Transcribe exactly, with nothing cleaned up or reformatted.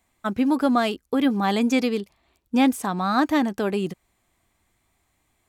അഭിമുഖമായി ഒരു മലഞ്ചെരുവിൽ ഞാൻ സമാധാനത്തോടെ ഇരുന്നു.